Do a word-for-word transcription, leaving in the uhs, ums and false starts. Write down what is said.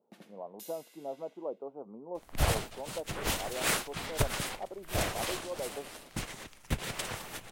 Milan Lučanský naznačil aj to, že v minulosti bol v kontakte s Marianom Kočnerom a priznal na výhľad aj to,